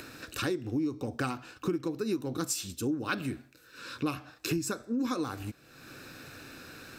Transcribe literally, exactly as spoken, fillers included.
睇唔好呢個國家，佢哋覺得呢個國家遲早玩完。嗱，其實烏克蘭